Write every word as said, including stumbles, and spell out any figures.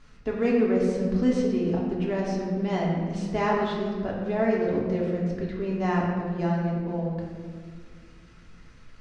The rigorous simplicity of the dress of men establishes but very little difference between that of young and old.